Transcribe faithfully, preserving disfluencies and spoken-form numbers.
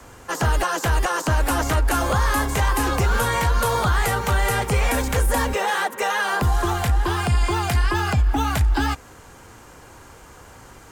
Шага, шага, шага, шоколадка. Ты моя малая, моя девочка-загадка.